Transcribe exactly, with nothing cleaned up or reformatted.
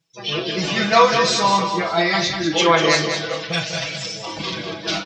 If you know this song, I ask you to join in.